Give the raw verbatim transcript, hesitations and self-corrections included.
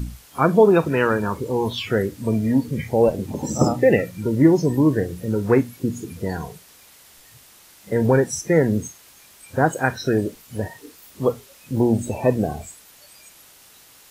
I'm holding up an arrow right now to illustrate when you control it and spin it, the wheels are moving and the weight keeps it down. And when it spins, that's actually the, what moves the head mass.